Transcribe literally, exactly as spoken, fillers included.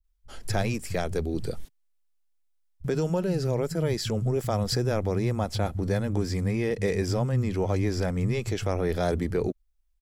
تایید کرده بود. به دنبال اظهارات رئیس جمهور فرانسه درباره مطرح بودن گزینه اعزام نیروهای زمینی کشورهای غربی به